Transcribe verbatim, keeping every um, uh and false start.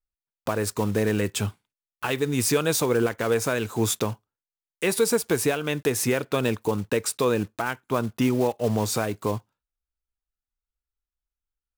para esconder el hecho. Hay bendiciones sobre la cabeza del justo. Esto es especialmente cierto en el contexto del pacto antiguo o mosaico.